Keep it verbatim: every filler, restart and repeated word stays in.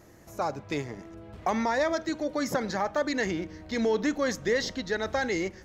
साधते हैं। अब मायावती को कोई समझाता भी नहीं कि मोदी को इस देश की जनता ने